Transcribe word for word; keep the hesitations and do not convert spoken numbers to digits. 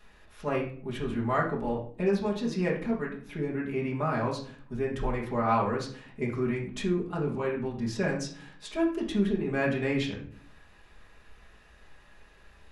flight, which was remarkable, inasmuch as he had covered three hundred eighty miles within twenty-four hours, including two unavoidable descents, struck the Teuton imagination.